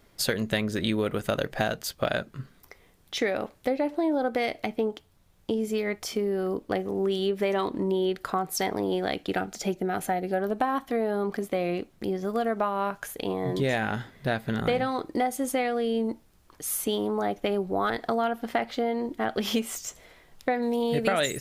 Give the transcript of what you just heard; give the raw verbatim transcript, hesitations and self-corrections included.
certain things that you would with other pets, but... True. They're definitely a little bit, I think, easier to, like, leave. They don't need constantly, like, you don't have to take them outside to go to the bathroom because they use a litter box, and... Yeah, definitely. They don't necessarily seem like they want a lot of affection, at least from me. They probably